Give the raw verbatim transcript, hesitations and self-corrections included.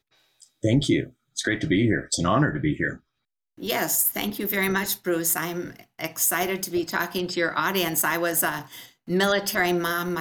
Thank you. It's great to be here. It's an honor to be here. Yes, thank you very much, Bruce. I'm excited to be talking to your audience. I was a military mom